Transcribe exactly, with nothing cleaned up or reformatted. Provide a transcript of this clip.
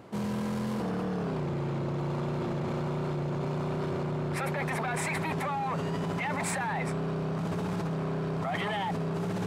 Suspect is about six feet tall, average size. Roger that.